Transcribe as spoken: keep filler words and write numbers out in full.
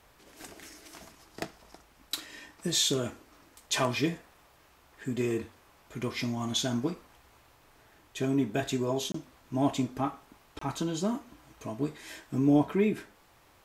This uh, tells you who did production line assembly. Tony, Betty Wilson, Martin Pat Patton is that? Probably. And Mark Reeve.